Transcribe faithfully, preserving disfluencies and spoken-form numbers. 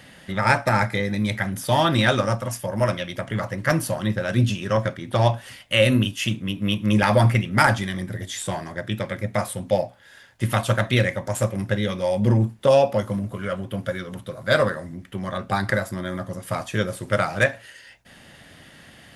privata che le mie canzoni, e allora trasformo la mia vita privata in canzoni, te la rigiro, capito? E mi, ci- mi- mi- mi lavo anche l'immagine mentre che ci sono, capito? Perché passo un po', ti faccio capire che ho passato un periodo brutto, poi comunque lui ha avuto un periodo brutto davvero, perché un tumore al pancreas non è una cosa facile da superare.